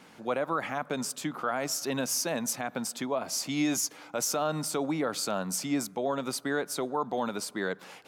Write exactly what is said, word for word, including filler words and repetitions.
Whatever happens to Christ, in a sense, happens to us. He is a son, so we are sons. He is born of the Spirit, so we're born of the Spirit.